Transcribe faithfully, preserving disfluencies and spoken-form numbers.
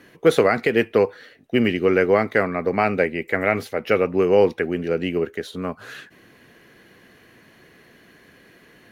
Questo va anche detto, qui mi ricollego anche a una domanda che Cameron fa già da due volte, quindi la dico perché sennò